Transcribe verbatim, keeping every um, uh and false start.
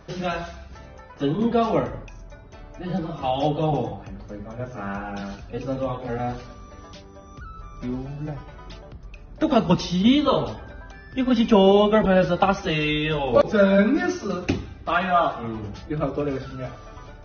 你看，真高味儿，那上头好高哦，还可以搞个啥？那上多少块啊？有嘞，都快过期了，你回去脚杆牌还是打折哦。我真的是，大爷啊，嗯，以后多留心点。